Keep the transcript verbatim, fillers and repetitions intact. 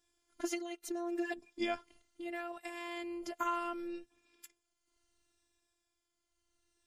Because he liked smelling good. Yeah. You know, and, um...